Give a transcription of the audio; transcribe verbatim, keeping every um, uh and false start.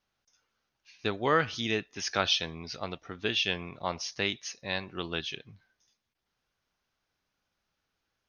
There were heated discussions on the provision on state and religion.